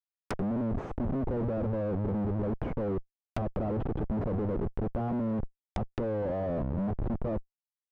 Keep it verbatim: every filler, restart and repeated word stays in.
Stephen Colbert ho v The Late Show a právě se předtím zabýval i Británii, a to uh, například